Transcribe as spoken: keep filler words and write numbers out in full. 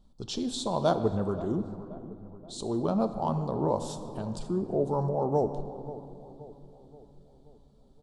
The chief saw that would never do, so he went up on the roof and threw over more rope.